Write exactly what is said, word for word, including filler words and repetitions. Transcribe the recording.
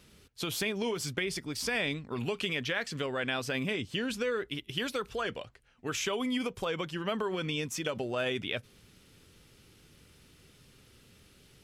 So Saint Louis is basically saying, or looking at Jacksonville right now, saying, hey, here's their here's their playbook. We're showing you the playbook. You remember when the N C double A, the F